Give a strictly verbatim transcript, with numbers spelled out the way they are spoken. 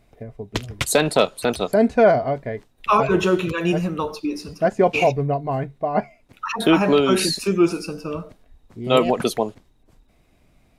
Careful below. Center, center. Center, okay. Oh, you're joking. I need that's, him not to be at center. That's your problem, not mine. Bye. Two I blues. Two blues at center. Yeah. No, what does one?